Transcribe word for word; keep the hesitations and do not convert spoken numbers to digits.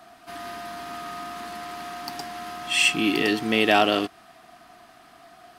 She is made out of